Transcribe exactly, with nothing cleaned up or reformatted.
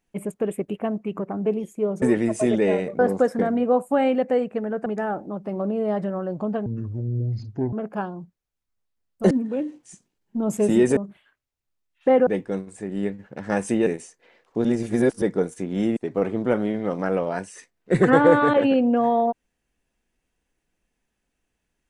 Ese, pero ese picantico tan delicioso. Es difícil de Después un buscar. amigo fue y le pedí que me lo tra- Mira, no tengo ni idea, yo no lo encontré en el mercado. Entonces, bueno, no sé Sí, si ese yo, pero de conseguir. Ajá, sí, es justo difícil de conseguir. Por ejemplo, a mí mi mamá lo hace. ay, no,